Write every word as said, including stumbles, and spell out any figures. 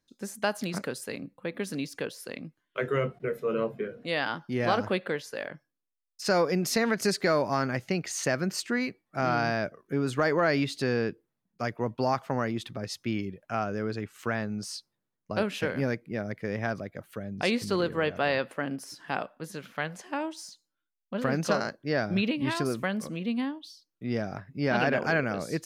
This that's an East Coast thing. Quaker's an East Coast thing. I grew up near Philadelphia. Yeah, yeah, a lot of Quakers there. So in San Francisco, on I think seventh Street, uh, mm. it was right where I used to, like, a block from where I used to buy Speed. Uh, there was a Friends. Like, oh sure. Yeah, like yeah, like they had like a Friends. I used to live right by a friend's house. Was it a friend's house? What is Friends, it called? Uh, yeah. Meeting house. Live... Friends meeting house. Yeah, yeah. I don't, I don't, I don't know. It it's